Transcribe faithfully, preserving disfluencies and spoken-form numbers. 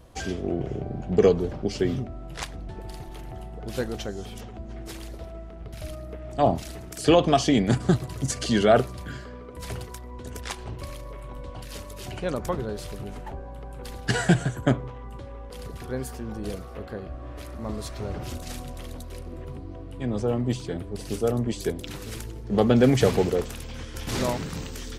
u brody, u szyi. U tego czegoś. O, slot machine. Taki żart. Nie no, pograj sobie. Friend still D M, okej. Okay. Mamy sklep. Nie no, zarąbiście, po prostu zarąbiście. Chyba będę musiał pograć. No.